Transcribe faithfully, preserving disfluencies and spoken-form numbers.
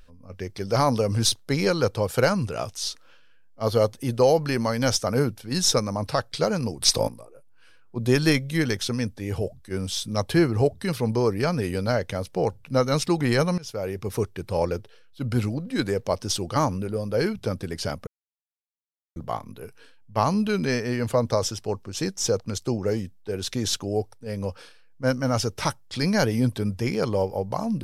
artikel. Det handlar om hur spelet har förändrats. Alltså att idag blir man ju nästan utvisad när man tacklar en motståndare. Och det ligger ju liksom inte i hockeyns natur. Hockeyn från början är ju en närkampssport. När den slog igenom i Sverige på fyrtiotalet så berodde ju det på att det såg annorlunda ut än till exempel bandy. Bandyn är ju en fantastisk sport på sitt sätt med stora ytor, skridskoåkning och men, men alltså tacklingar är ju inte en del av, av bandy.